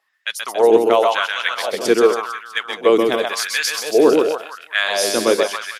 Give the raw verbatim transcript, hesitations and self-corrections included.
That's the world of college athletics. Consider that we both kind of dismissed Florida as somebody that